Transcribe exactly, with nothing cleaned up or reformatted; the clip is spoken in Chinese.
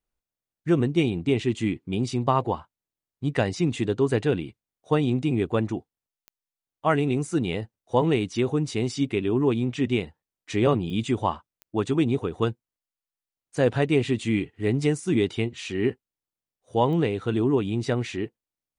热门电影、电视剧、明星八卦，你感兴趣的都在这里，欢迎订阅关注。二零零四年，黄磊结婚前夕给刘若英致电，只要你一句话，我就为你悔婚。在拍电视剧《人间四月天》时，黄磊和刘若英相识，